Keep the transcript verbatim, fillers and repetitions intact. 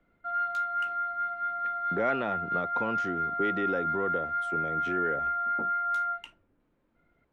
Ghana na country wey dey like brother to Nigeria.